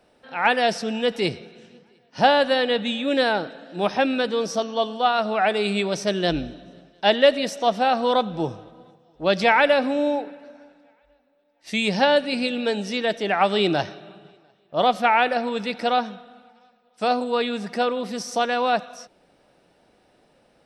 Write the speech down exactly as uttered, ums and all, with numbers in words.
على سنته. هذا نبينا محمد صلى الله عليه وسلم الذي اصطفاه ربه وجعله في هذه المنزلة العظيمة، رفع له ذكره فهو يذكر في الصلوات